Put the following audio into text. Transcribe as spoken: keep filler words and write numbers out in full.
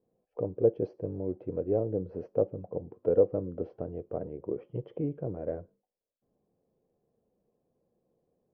W komplecie z tym multimedialnym zestawem komputerowym dostanie Pani głośniczki i kamerę.